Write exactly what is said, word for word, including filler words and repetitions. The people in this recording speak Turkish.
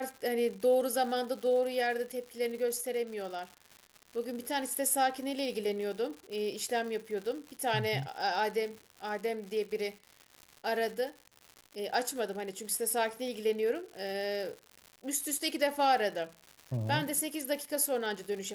hani doğru zamanda doğru yerde tepkilerini gösteremiyorlar. Bugün bir tane site sakiniyle ilgileniyordum. E, işlem yapıyordum. Bir Hı tane hı. Adem Adem diye biri aradı. E, açmadım hani çünkü site sakiniyle ilgileniyorum. E, üst üste iki defa aradı. Hı hı. Ben de sekiz dakika sonra anca dönüş